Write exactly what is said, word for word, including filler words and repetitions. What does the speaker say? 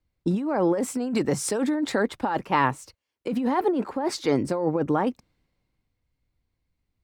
You are listening to the Sojourn Church podcast. If you have any questions or would like to